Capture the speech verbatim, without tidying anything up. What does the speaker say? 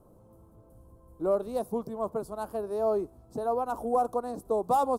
Los diez últimos personajes de hoy se lo van a jugar con esto. ¡Vamos!